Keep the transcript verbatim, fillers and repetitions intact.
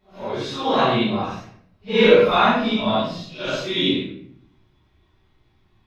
For school animals, here are five key points just for you.